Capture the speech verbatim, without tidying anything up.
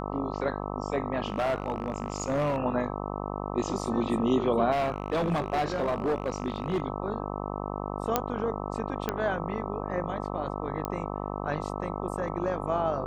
E será que consegue me ajudar com alguma ascensão, né? Ver se eu subo de nível lá. Tem alguma tática lá boa pra subir de nível? Só tu joga. Se tu tiver amigo, é mais fácil, porque tem, a gente tem, consegue levar